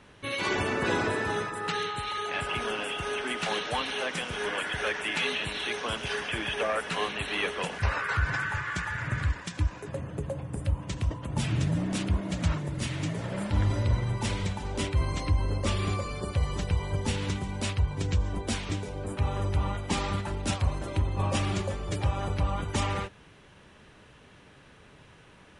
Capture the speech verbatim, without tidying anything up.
three point one seconds. We'll expect the engine sequencer to start on the vehicle.